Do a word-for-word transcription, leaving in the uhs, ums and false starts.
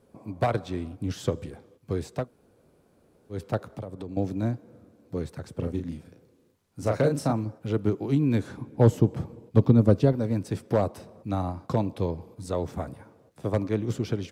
bardziej niż sobie, bo jest tak, bo jest tak prawdomówny, bo jest tak sprawiedliwy. Zachęcam, żeby u innych osób dokonywać jak najwięcej wpłat na konto zaufania. W Ewangelii usłyszeliśmy